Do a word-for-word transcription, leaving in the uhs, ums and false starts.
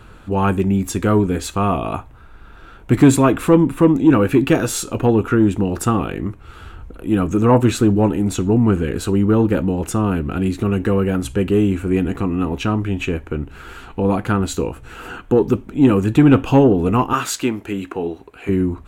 why they need to go this far. Because, like, from, from you know, if it gets Apollo Crews more time, you know, they're obviously wanting to run with it, so he will get more time, and he's going to go against Big E for the Intercontinental Championship and all that kind of stuff. But, the you know, they're doing a poll. They're not asking people who